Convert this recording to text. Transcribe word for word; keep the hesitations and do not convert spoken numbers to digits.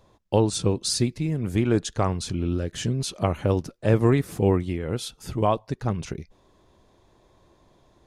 Also, city and village council elections are held every four years throughout the country.